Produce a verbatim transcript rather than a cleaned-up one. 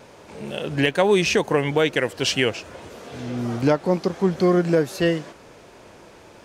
Для кого еще, кроме байкеров, ты шьешь? Для контркультуры, для всей.